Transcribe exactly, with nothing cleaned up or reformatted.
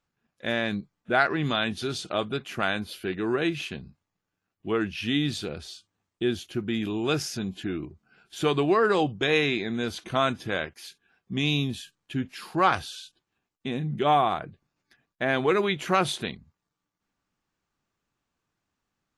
And that reminds us of the Transfiguration, where Jesus is to be listened to. So the word obey in this context means to trust in God. And what are we trusting?